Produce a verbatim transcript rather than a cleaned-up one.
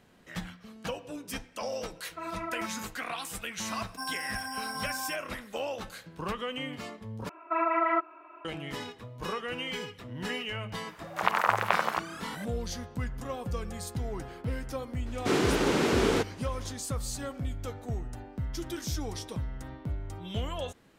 То будет толк, ты же в красной шапке, я серый волк. Прогони, прогони, прогони меня. Может быть, правда, не стой, это меня не стоит. Я же совсем не такой. Чё ты ржёшь там? Мы